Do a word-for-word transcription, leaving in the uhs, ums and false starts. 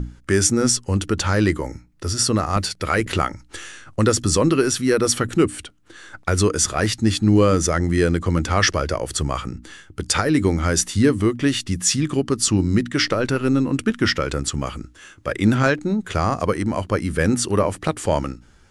Business und Beteiligung. Das ist so eine Art Dreiklang. Und das Besondere ist, wie er das verknüpft. Also es reicht nicht nur, sagen wir, eine Kommentarspalte aufzumachen. Beteiligung heißt hier wirklich, die Zielgruppe zu Mitgestalterinnen und Mitgestaltern zu machen. Bei Inhalten, klar, aber eben auch bei Events oder auf Plattformen.